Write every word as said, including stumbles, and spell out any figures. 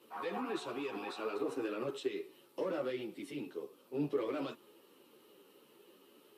De lunes a viernes a las doce de la noche, hora veinticinco, un programa...